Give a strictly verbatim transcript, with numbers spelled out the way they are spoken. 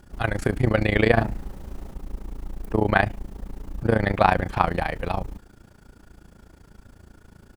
อ่านหนังสือพิมพ์วันนี้หรือยังดูไหมเรื่องนั้นกลายเป็นข่าวใหญ่ไปแล้ว